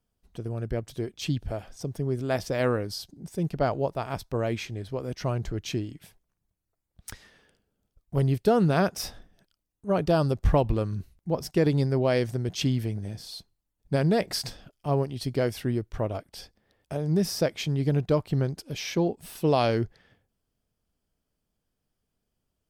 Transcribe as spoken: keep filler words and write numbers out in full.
Do they want to be able to do it cheaper? Something with less errors? Think about what that aspiration is, what they're trying to achieve. When you've done that, write down the problem. What's getting in the way of them achieving this? Now, next, I want you to go through your product. And in this section, you're going to document a short flow